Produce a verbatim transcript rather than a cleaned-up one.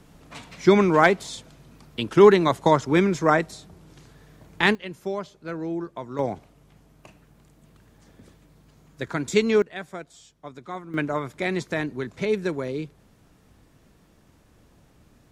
human rights, including, of course, women's rights, and enforce the rule of law. The continued efforts of the government of Afghanistan will pave the way